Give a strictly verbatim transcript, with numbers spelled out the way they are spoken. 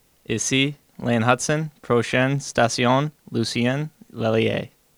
Ici, Lane Hudson, Prochaine Station, Lucien Lelier.